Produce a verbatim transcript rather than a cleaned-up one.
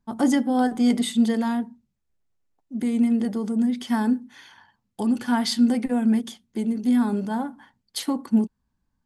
Acaba diye düşünceler beynimde dolanırken onu karşımda görmek beni bir anda çok mutlu